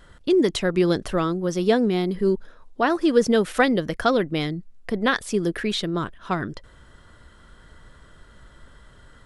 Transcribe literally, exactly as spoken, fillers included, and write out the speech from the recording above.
In the turbulent throng was a young man who, while he was no friend of the colored man, could not see Lucretia Mott harmed.